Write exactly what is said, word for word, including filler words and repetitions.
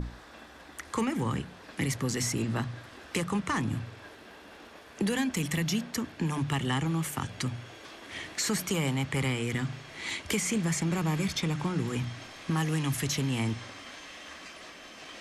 Come vuoi, rispose Silva. Ti accompagno. Durante il tragitto non parlarono affatto. Sostiene Pereira che Silva sembrava avercela con lui, ma lui non fece niente.